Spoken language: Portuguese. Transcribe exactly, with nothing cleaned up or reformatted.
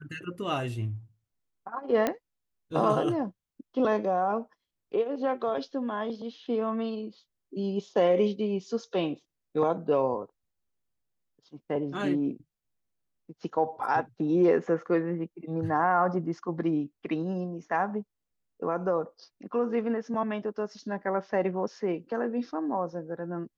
até tatuagem. Ah, é? Olha, que legal. Eu já gosto mais de filmes e séries de suspense. Eu adoro. Assim, séries Ai, de psicopatia, essas coisas de criminal, de descobrir crime, sabe? Eu adoro. Inclusive, nesse momento, eu estou assistindo aquela série Você, que ela é bem famosa agora na,